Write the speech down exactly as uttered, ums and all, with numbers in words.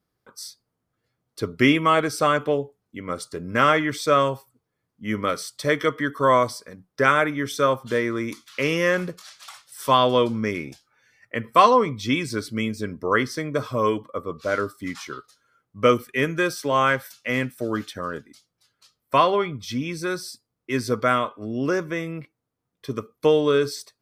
To be my disciple, you must deny yourself. You must take up your cross and die to yourself daily and follow me. And following Jesus means embracing the hope of a better future, both in this life and for eternity. Following Jesus is about living to the fullest